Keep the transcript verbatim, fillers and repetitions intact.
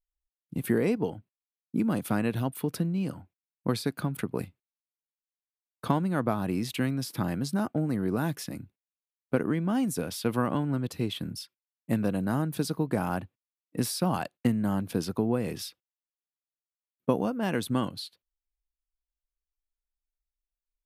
If you're able, you might find it helpful to kneel or sit comfortably. Calming our bodies during this time is not only relaxing, but it reminds us of our own limitations and that a non-physical God is sought in non-physical ways. But what matters most?